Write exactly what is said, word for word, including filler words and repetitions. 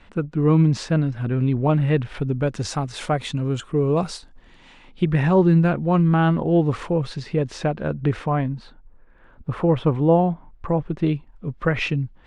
that the Roman Senate had only one head for the better satisfaction of his cruel lust, he beheld in that one man all the forces he had set at defiance, the force of law, property, oppression,